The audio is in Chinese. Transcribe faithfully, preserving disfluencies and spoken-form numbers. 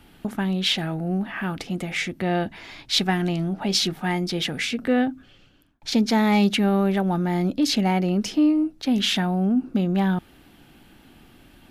播放一首好听的诗歌，希望您会喜欢这首诗歌。现在就让我们一起来聆听这首美妙